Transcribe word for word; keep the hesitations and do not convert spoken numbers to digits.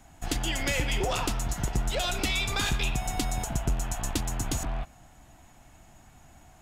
You may be what? Your name might be